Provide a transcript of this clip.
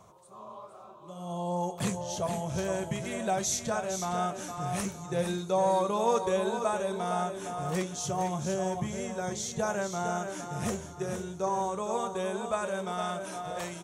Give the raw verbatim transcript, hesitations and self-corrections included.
شاه بی لشکر من، ای دلدار و دلبر من، ای شاه بی لشکر من، ای دلدار و دلبر من.